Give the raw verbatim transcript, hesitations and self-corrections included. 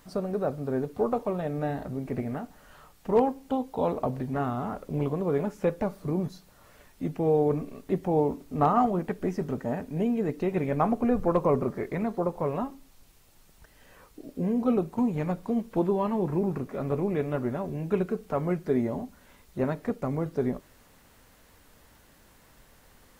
சொன்னது அர்த்தம் தெரியாது. புரோட்டோகால் என்ன அப்படின்னு கேட்டீங்கன்னா, புரோட்டோகால் அப்படின்னா உங்களுக்கு வந்து பாத்தீங்கன்னா செட் ஆஃப் ரூல்ஸ். இப்போ இப்போ நான் உங்ககிட்ட பேசிட்டு இருக்கேன், நீங்க இதை கேக்குறீங்க, நமக்குள்ளே புரோட்டோகால் இருக்கு. என்ன புரோட்டோகால்னா, உங்களுக்கும் எனக்கும் பொதுவான ஒரு ரூல் இருக்கு. அந்த ரூல் என்ன அப்படின்னா, உங்களுக்கு தமிழ் தெரியும், எனக்கு தமிழ் தெரியும்.